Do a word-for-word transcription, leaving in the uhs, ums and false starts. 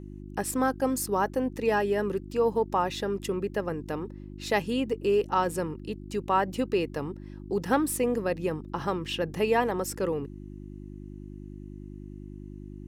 अस्माकं स्वातन्त्र्याय मृत्योः पाशं चुम्बितवन्तं शहीद ए आज़म् इत्युपाध्युपेतं उधम् सिङ्ग् वर्यम् अहं श्रद्धया नमस्करोमि।